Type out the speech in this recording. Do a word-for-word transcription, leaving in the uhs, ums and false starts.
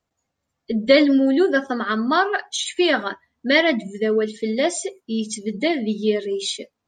Dda Lmulud At Mɛemmer cfiɣ mi ara d-tebda awal fell-as, yettebdad deg-i rric.